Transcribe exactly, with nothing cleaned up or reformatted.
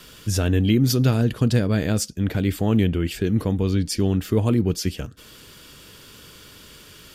Seinen Lebensunterhalt konnte er aber erst in Kalifornien durch Filmkomposition für Hollywood sichern.